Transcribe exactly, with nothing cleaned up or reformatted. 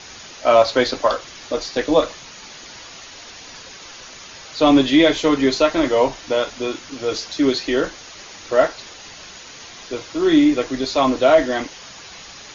uh, space apart. Let's take a look. So on the G, I showed you a second ago that the this two is here, correct? The three, like we just saw in the diagram,